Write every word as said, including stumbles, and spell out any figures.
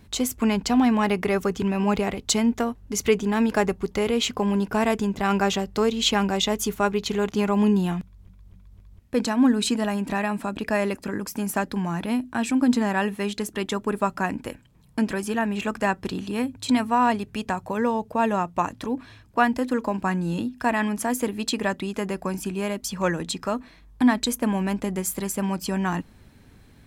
Ce spune cea mai mare grevă din memoria recentă despre dinamica de putere și comunicarea dintre angajatorii și angajații fabricilor din România? Pe geamul ușii de la intrarea în fabrica Electrolux din satul mare ajung în general vești despre joburi vacante. Într-o zi la mijloc de aprilie, cineva a lipit acolo o coală A patru cu antetul companiei care anunța servicii gratuite de consiliere psihologică în aceste momente de stres emoțional.